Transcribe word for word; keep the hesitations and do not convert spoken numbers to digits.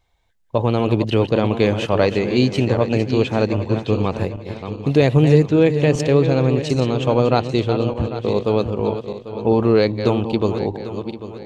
কখন আমাকে বিদ্রোহ করে আমাকে সরাই দেয়, এই চিন্তা ভাবনা কিন্তু ও সারাদিন ঘুরতো ওর মাথায়। কিন্তু এখন যেহেতু একটা স্টেবল সেনাবাহিনী ছিল না, সবাই ওর আত্মীয় স্বজন থাকতো, অথবা ধরো ওর একদম কি বলবো